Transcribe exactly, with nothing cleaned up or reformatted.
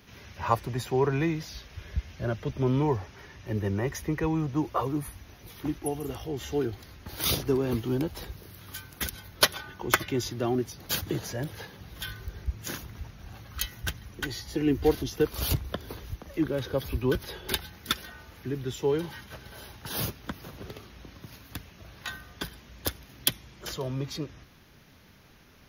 have to be sword release, and I put manure. And the next thing I will do, I will flip over the whole soil. That's the way I'm doing it. Because you can see down it's it's end. This is a really important step. You guys have to do it. Flip the soil. So I'm mixing